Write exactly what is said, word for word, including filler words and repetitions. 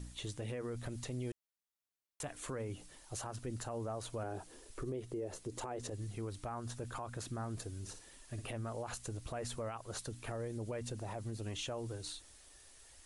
Should the hero continue set free, as has been told elsewhere, Prometheus, the Titan, who was bound to the Caucasus Mountains and came at last to the place where Atlas stood carrying the weight of the heavens on his shoulders,